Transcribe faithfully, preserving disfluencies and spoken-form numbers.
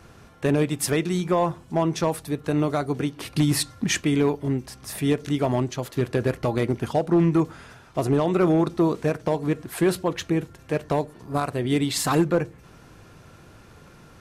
Dann auch die Zweitligamannschaft wird dann noch gegen Brick-Gleis spielen und die Viertligamannschaft wird dann der Tag eigentlich abrunden. Also mit anderen Worten, der Tag wird Fußball gespielt, der Tag werden wir selber